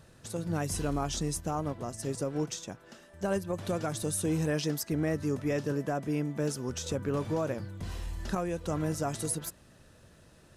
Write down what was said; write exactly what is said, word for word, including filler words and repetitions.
što najsiromašniji stalno glasaju za Vučića. Da li zbog toga što su ih režimski mediji ubijedili da bi im bez Vučića bilo gore? Kao i o tome zašto srpski